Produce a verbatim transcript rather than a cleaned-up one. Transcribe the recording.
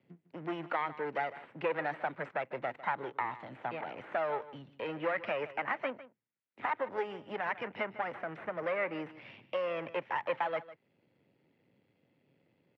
we've gone through that's given us some perspective that's probably off in some yeah. way. So in your case, and I think probably, you know, I can pinpoint some similarities in if I, if I look